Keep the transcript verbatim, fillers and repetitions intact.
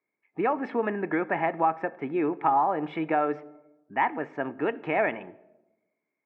The oldest woman in the group ahead walks up to you, Paul, and she goes, "That was some good caroning."